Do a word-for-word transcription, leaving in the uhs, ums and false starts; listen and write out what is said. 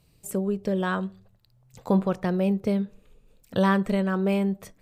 se uită la comportamente, la antrenament,